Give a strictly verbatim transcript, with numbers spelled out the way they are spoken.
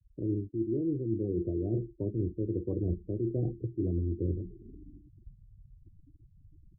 Els idiomes embolcallats poden ser de forma esfèrica o filamentera.